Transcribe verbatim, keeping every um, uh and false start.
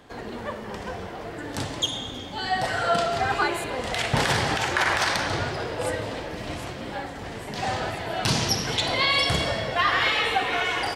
High school days.